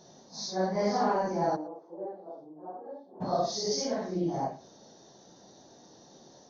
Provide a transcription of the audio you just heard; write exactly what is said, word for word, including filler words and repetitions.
Pretesa la retirada dels poders dels notables per a l'excés i l'activitat.